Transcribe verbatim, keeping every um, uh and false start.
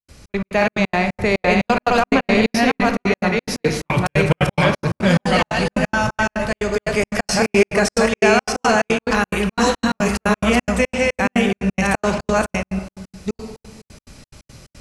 por invitarme a este entorno tan maravilloso y material. Yo creo que es casi casualidad hay más ambiente, hay estados todas en